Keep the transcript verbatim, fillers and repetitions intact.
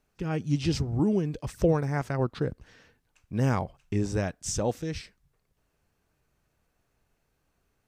guy, you just ruined a four and a half hour trip. Now, is that selfish?